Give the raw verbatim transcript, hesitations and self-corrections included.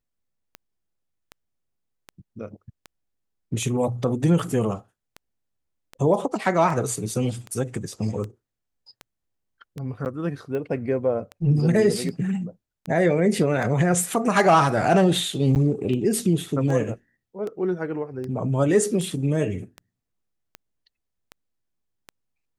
لا، مش الوطن. طب اديني اختيارات. هو فاضل حاجة واحدة بس، بس أنا مش متذكر اسمه إيه. لما خدتك اختيارات هتجيبها زي زي ماشي. ما أيوه ماشي، ما ما هي أصل فاضل حاجة واحدة، أنا مش م- الاسم مش في طب قول، دماغي. قول قول الحاجة الواحدة دي ما طيب. ما هو الاسم مش في دماغي.